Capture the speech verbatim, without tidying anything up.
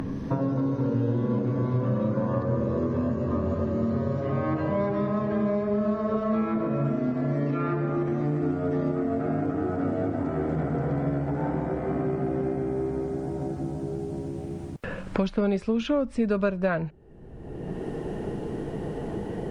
Poštovani slušaoci, dobar dan.